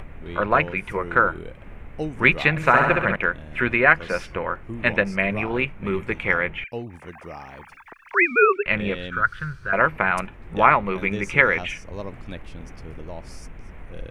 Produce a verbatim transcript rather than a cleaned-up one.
are likely to occur. Reach inside the printer through the access door and then manually move the carriage. Overdrive. Any obstructions that are found while moving the carriage. A lot of connections to the lost